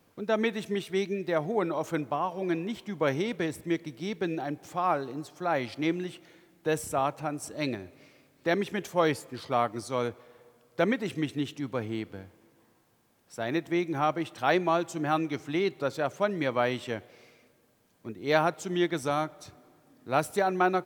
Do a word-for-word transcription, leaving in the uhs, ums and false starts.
Und damit ich mich wegen der hohen Offenbarungen nicht überhebe, ist mir gegeben ein Pfahl ins Fleisch, nämlich des Satans Engel, der mich mit Fäusten schlagen soll, damit ich mich nicht überhebe. Seinetwegen habe ich dreimal zum Herrn gefleht, dass er von mir weiche. Und er hat zu mir gesagt: Lass dir an meiner